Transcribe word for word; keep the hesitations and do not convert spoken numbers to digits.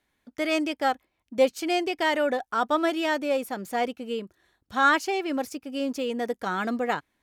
ഉത്തരേന്ത്യക്കാർ ദക്ഷിണേന്ത്യക്കാരോട് അപമര്യാദയായി സംസാരിക്കുകയും ഭാഷയെ വിമർശിക്കുകയും ചെയ്യുന്നത് കാണുമ്പഴാ.